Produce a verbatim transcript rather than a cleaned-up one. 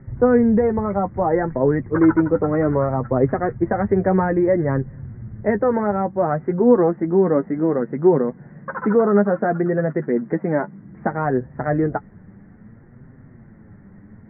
So hindi mga kapwa, ayan, paulit-ulitin ko to ngayon mga kapwa. Isa, isa kasing kamalian yan. Eto mga kapwa, siguro, siguro, siguro, siguro, siguro nasasabi nila na tipid kasi nga, sakal, sakal yung tak